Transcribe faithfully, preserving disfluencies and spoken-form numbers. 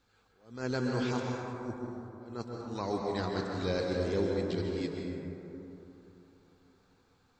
وما لم نحققه ونطلع بنعمة الله إلى يوم جديد